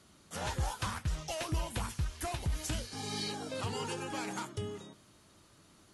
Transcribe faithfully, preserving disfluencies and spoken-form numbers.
All over, come on, say, come on everybody, ha.